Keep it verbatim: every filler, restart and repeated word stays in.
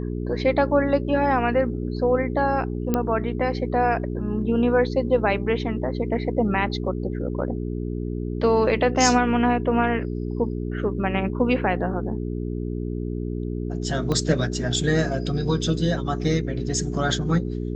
তো সেটা করলে কি হয়, আমাদের সোলটা কিংবা বডিটা সেটা ইউনিভার্সের যে ভাইব্রেশনটা সেটার সাথে ম্যাচ করতে শুরু করে। তো এটাতে আমার মনে হয় তোমার খুব সু- মানে খুবই ফায়দা হবে। আচ্ছা, বুঝতে পারছি। আসলে আহ, তুমি বলছো যে আমাকে মেডিটেশন করার সময়